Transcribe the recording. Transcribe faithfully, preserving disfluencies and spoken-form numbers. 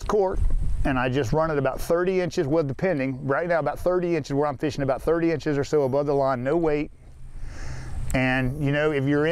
cord, and I just run it about thirty inches with the pending. Right now about thirty inches where I'm fishing, about thirty inches or so above the line, no weight. And you know, if you're in